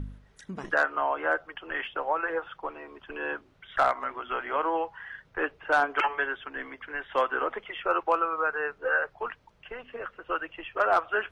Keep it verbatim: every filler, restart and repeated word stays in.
بله. در نهایت میتونه اشتغال حفظ کنه، میتونه سرمایه گذاری ها رو به انجام برسونه، میتونه صادرات کشور رو بالا ببره و کل کیف اقتصاد کشور افزایش